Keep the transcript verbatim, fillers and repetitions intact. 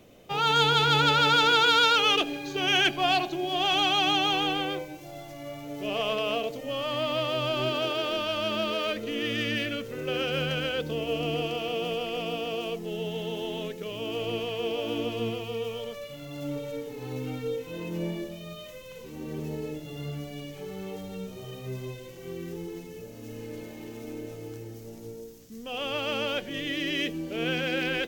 Ma vie est